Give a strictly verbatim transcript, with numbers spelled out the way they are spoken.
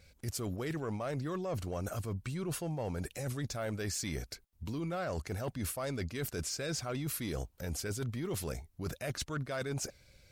It's a way to remind your loved one of a beautiful moment every time they see it. Blue Nile can help you find the gift that says how you feel and says it beautifully with expert guidance